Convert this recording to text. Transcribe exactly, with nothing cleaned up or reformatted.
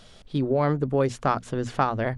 He warmed the boy's thoughts of his father,